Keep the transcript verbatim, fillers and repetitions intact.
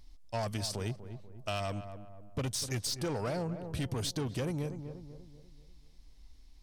obviously, um, but it's it's still around. People are still getting it.